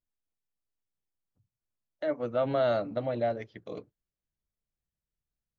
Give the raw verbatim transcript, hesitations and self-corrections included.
É, vou dar uma, dar uma olhada aqui, pô.